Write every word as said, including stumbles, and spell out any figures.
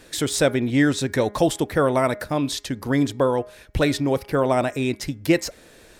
Six or seven years ago, Coastal Carolina comes to Greensboro, plays North Carolina A and T, gets